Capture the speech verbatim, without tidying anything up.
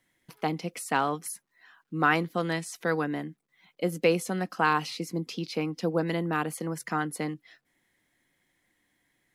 authentic selves, mindfulness for women, is based on the class she's been teaching to women in Madison, Wisconsin